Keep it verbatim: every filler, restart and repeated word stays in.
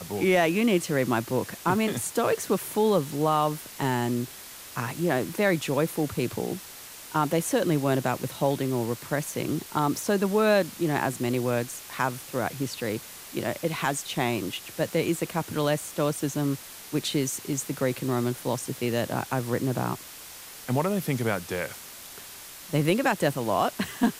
book. Yeah, you need to read my book. I mean, Stoics were full of love and, uh, you know, very joyful people. Um, they certainly weren't about withholding or repressing. Um, so the word, you know, as many words have throughout history, you know, it has changed. But there is a capital S Stoicism, which is, is the Greek and Roman philosophy that I, I've written about. And what do they think about death? They think about death a lot.